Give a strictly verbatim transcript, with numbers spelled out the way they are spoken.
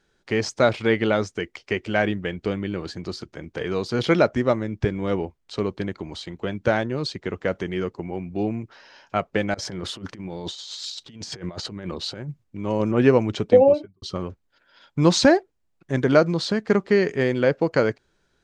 que estas reglas de que Clark inventó en mil novecientos setenta y dos es relativamente nuevo, solo tiene como cincuenta años y creo que ha tenido como un boom apenas en los últimos quince más o menos, ¿eh? No, no lleva mucho tiempo ¿Qué? siendo usado. No sé, en realidad no sé, creo que en la época de